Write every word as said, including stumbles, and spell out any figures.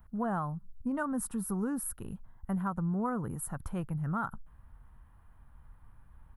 Well, you know Mister Zaluski, and how the Morleys have taken him up.